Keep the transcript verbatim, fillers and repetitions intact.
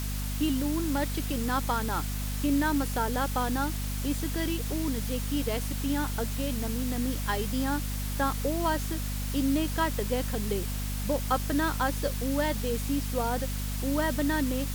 कि लून मर्च किन्ना पाना किन्ना मसाला पाना इस करी हून जेह्की रैस्पियां अग्गें नमीं नमीं आई दियां तां ओह् अस इन्ने घट्ट गै खंदे बो अपना अस उ'ऐ देसी सुआद उ'ऐ बनाने